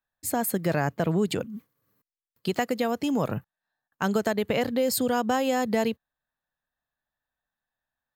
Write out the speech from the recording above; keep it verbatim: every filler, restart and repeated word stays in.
bisa segera terwujud. Kita ke Jawa Timur. Anggota D P R D Surabaya dari